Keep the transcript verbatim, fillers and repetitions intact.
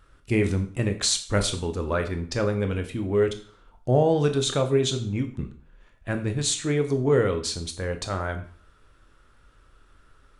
gave them inexpressible delight in telling them in a few words all the discoveries of Newton and the history of the world since their time.